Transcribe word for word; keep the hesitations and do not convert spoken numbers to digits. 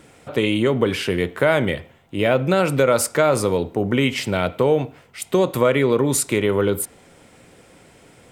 ее большевиками, и однажды рассказывал публично о том, что творил русский революционер.